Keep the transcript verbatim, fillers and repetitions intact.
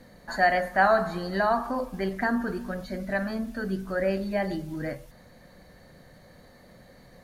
La traccia resta oggi in loco del campo di concentramento di Coreglia Ligure.